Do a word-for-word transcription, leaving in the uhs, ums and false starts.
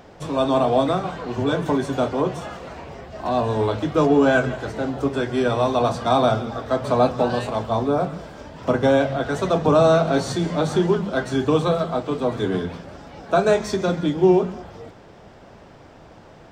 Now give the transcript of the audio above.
L'enhorabona, us volem felicitar tots. L'equip de govern, que estem tots aquí a dalt de l'escala, encapçalat pel nostre alcalde, perquè aquesta temporada ha sigut exitosa a tots els nivells. Tant èxit han tingut